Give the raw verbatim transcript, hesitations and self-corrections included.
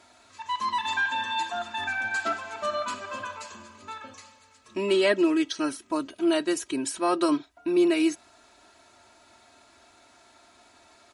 Nijednu ličnost pod nebeskim svodom mi ne iz...